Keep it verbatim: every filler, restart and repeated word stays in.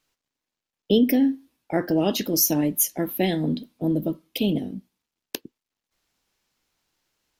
Inca archaeological sites are found on the volcano.